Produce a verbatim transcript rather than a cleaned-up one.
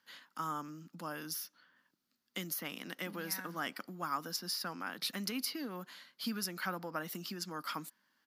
um, was insane. It was yeah. like, wow, this is so much. And day two, he was incredible, but I think he was more comfortable.